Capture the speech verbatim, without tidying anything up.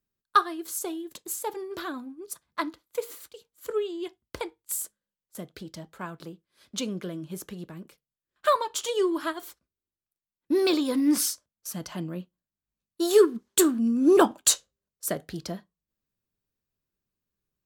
"I've saved seven pounds and fifty-three pence," said Peter proudly, jingling his piggy bank. "How much do you have?" "Millions," said Henry. "You do not," said Peter.